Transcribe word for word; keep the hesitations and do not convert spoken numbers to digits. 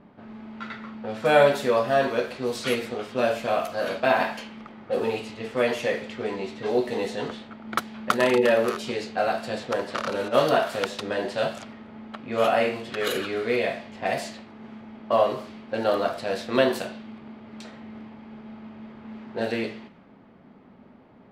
Referring to your handbook, you'll see from the flowchart at the back that we need to differentiate between these two organisms. And now you know which is a lactose fermenter and a non-lactose fermenter. You are able to do a urea test on the non-lactose fermenter. Now the